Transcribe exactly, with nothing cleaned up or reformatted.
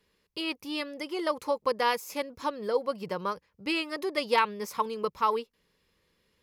ꯑꯦ. T. ꯑꯦꯝ.ꯗꯒꯤ ꯂꯧꯊꯣꯛꯄꯗ ꯁꯦꯟꯐꯝ ꯂꯧꯕꯒꯤꯗꯃꯛ bank ꯑꯗꯨꯗ ꯌꯥꯝꯅ ꯁꯥꯎꯅꯤꯡꯕ ꯐꯥꯎꯏ ꯫